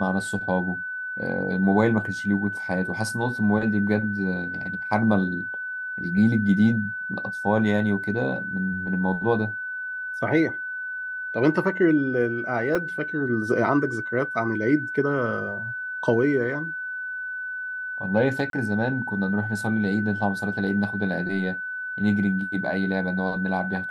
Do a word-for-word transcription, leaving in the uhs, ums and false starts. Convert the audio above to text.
مع ناس صحابه. آه، الموبايل ما كانش ليه وجود في حياته. حاسس ان نقطة الموبايل دي بجد آه، يعني حارمة ال- الجيل الجديد، الأطفال يعني وكده، من من الموضوع ده. صحيح. طب انت فاكر ال- الاعياد؟ فاكر الز- عندك ذكريات عن العيد كده قوية يعني؟ والله فاكر زمان كنا نروح نصلي العيد، نطلع من صلاة العيد ناخد العيدية، نجري نجيب أي لعبة نقعد نلعب بيها